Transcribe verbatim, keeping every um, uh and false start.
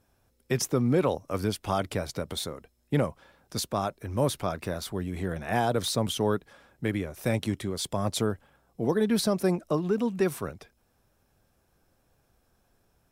It's the middle of this podcast episode. You know, the spot in most podcasts where you hear an ad of some sort, maybe a thank you to a sponsor. Well, we're going to do something a little different.